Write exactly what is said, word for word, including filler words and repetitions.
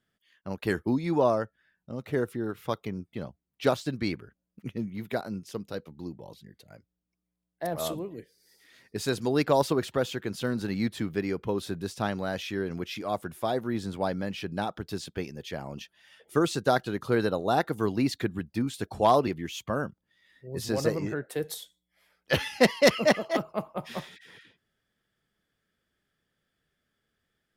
I don't care who you are. I don't care if you're fucking, you know, Justin Bieber. You've gotten some type of blue balls in your time. Absolutely. Um, it says Malik also expressed her concerns in a YouTube video posted this time last year in which she offered five reasons why men should not participate in the challenge. First, the doctor declared that a lack of release could reduce the quality of your sperm. Was one of them her tits?